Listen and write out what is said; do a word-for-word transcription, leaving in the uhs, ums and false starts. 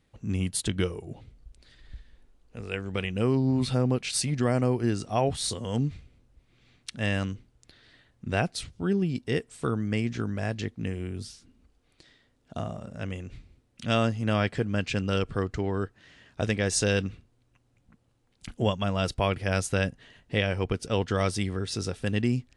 needs to go. As everybody knows how much Siege Rhino is awesome. And that's really it for major Magic news. Uh, I mean, uh, you know, I could mention the Pro Tour. I think I said, what, my last podcast that, hey, I hope it's Eldrazi versus Affinity.